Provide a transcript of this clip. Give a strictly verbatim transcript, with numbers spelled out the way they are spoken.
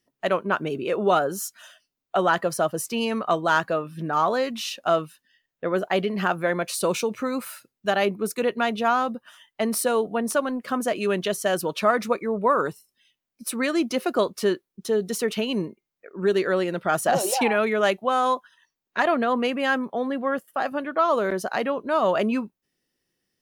I don't, not maybe, it was a lack of self-esteem, a lack of knowledge of, there was, I didn't have very much social proof that I was good at my job. And so when someone comes at you and just says, well, charge what you're worth, it's really difficult to, to discertain really early in the process. Oh, yeah. You know, you're like, well, I don't know, maybe I'm only worth five hundred dollars. I don't know. And you,